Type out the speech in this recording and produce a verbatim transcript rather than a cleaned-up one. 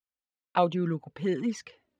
Audiologopædisk